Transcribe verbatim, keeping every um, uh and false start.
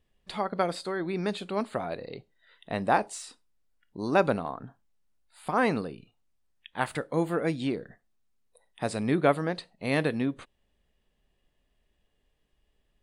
talk about a story we mentioned on Friday, and that's Lebanon. Finally, after over a year, has a new government and a new